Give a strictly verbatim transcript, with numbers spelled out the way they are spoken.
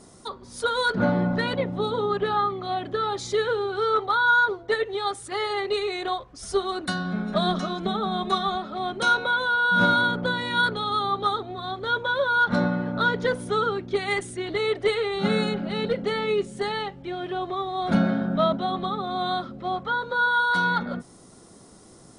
Olsun beni vuran kardeşim, al dünya senin olsun. Ah anam ah anama, dayanamam anama, acısı kesilirdi eli değse yarama. Babama babama